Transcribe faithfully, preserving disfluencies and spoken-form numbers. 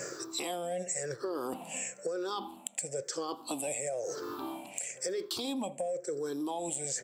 Aaron and Hur went up to the top of the hill. And it came about that when Moses